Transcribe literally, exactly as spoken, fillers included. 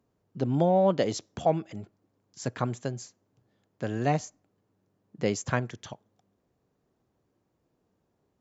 the more there is pomp and circumstance, the less there is time to talk.